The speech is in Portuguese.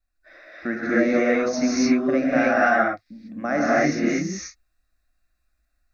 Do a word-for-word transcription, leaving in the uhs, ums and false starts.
Porque aí eu consigo treinar mais vezes